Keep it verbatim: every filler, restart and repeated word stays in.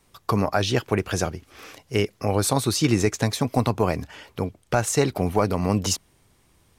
comment agir pour les préserver. Et on recense aussi les extinctions contemporaines, donc pas celles qu'on voit dans le monde disparu.